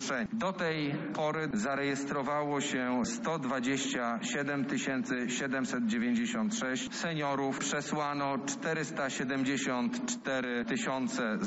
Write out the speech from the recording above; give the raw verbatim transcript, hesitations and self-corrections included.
Do tej pory zarejestrowało się sto dwadzieścia siedem tysięcy siedemset dziewięćdziesiąt sześć seniorów. Przesłano czterysta siedemdziesiąt cztery tysiące